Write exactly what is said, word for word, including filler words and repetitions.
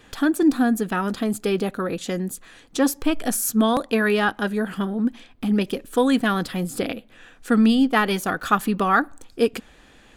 tons and tons of Valentine's Day decorations. Just pick a small area of your home and make it fully Valentine's Day. For me, that is our coffee bar. It